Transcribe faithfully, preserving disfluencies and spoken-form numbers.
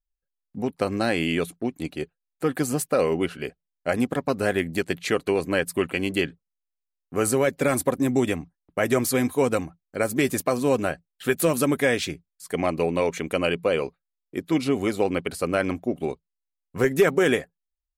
Будто она и ее спутники только с заставы вышли. Они пропадали где-то черт его знает сколько недель. «Вызывать транспорт не будем. Пойдем своим ходом. Разбейтесь повзводно. Швецов замыкающий», — скомандовал на общем канале Павел и тут же вызвал на персональном куклу. «Вы где были?»